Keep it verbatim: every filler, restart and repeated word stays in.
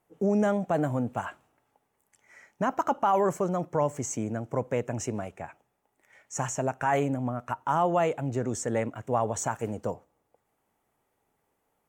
Unang panahon pa. Napaka-powerful ng prophecy ng propetang si Micah. Sasalakay ng mga kaaway ang Jerusalem at wawasakin ito.